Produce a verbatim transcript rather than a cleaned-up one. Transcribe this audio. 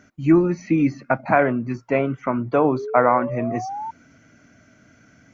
Ulysses' apparent disdain from those around him is